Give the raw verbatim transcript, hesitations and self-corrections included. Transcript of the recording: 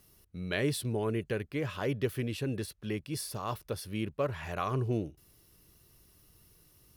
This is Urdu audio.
میں اس مانیٹر کے ہائی ڈیفینیشن ڈسپلے کی صاف تصویر پر حیران ہوں۔